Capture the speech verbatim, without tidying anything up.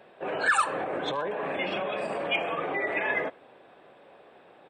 Sorry? Can you show us?